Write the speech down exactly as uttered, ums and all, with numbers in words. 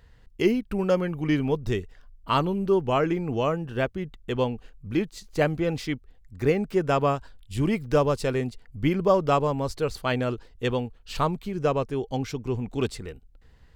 এই টুর্নামেন্টগুলির মধ্যে আনন্দ Berlin world rapid এবং ব্লিটজ চ্যাম্পিয়নশিপ, গ্রেনকে দাবা, জুরিখ দাবা চ্যালেঞ্জ, বিলবাও দাবা মাস্টার্স ফাইনাল এবং শামকির দাবাতেও অংশগ্রহণ করেছিলেন।